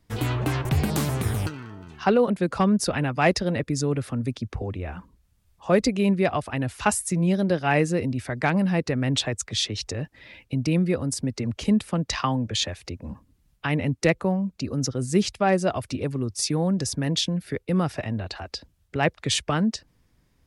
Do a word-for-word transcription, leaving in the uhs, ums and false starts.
Hallo und willkommen zu einer weiteren Episode von Wikipedia. Heute gehen wir auf eine faszinierende Reise in die Vergangenheit der Menschheitsgeschichte, indem wir uns mit dem Kind von Taung beschäftigen. Eine Entdeckung, die unsere Sichtweise auf die Evolution des Menschen für immer verändert hat. Bleibt gespannt.